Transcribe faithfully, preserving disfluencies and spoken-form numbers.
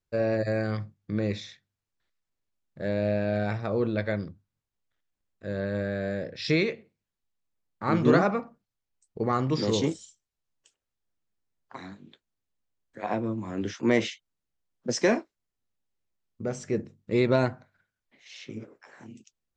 آه ماشي. آه هقول لك انا. آه شيء عنده مهم. رقبة وما عندوش ماشي. راس. عنده رقبة وما عندوش، ماشي. بس كده. بس كده، ايه بقى؟ شيء عنده